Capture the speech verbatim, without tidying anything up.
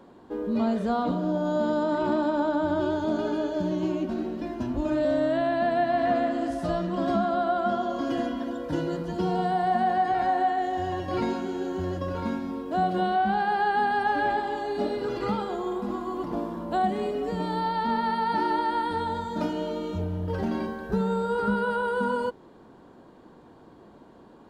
मजा